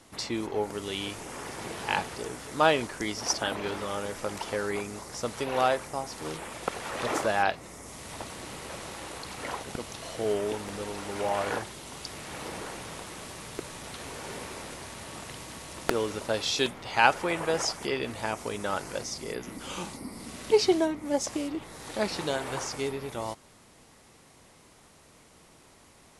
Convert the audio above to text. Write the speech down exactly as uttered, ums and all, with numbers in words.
too overly active. It might increase as time goes on, or if I'm carrying something live, possibly. What's that? Like a pole in the middle of the water. I feel as if I should halfway investigate and halfway not investigate. I should not investigate it. I should not investigate it at all.